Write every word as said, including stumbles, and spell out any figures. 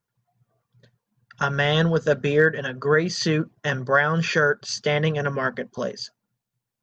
A man with a beard in a gray suit and brown shirt standing in a marketplace.